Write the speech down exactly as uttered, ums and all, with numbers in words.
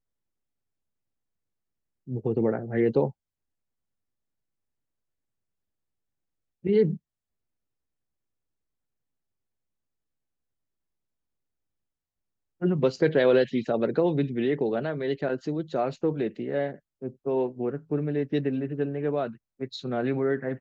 बहुत बड़ा है भाई ये तो। ये जो बस का ट्रैवल है तीस आवर का, वो विद ब्रेक होगा ना मेरे ख्याल से। वो चार स्टॉप लेती है। एक तो गोरखपुर में लेती है दिल्ली से चलने के बाद, एक सोनाली बॉर्डर टाइप